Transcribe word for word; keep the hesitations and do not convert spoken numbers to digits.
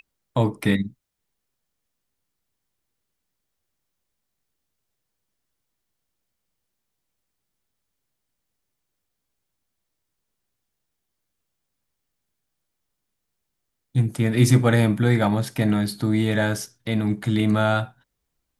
Ok, entiendo. Y si por ejemplo, digamos que no estuvieras en un clima